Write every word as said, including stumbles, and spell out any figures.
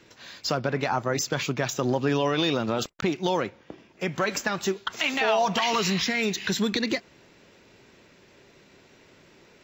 So I better get our very special guest, the lovely Laurie Leland. And I just repeat, Laurie, it breaks down to four dollars and change because we're going to get